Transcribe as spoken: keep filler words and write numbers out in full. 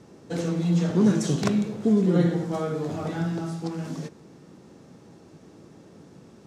Zaciągnięcia pożyczki, projekt uchwały był omawiany na wspólnym